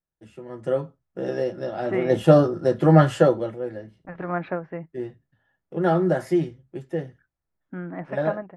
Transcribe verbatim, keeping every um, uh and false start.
Truman Show, de, de, de, al- de Sí, show, de Truman Show, el rey le dije. el Truman Show, sí. Sí. Una onda así, ¿viste? Mm, Y ahora, exactamente.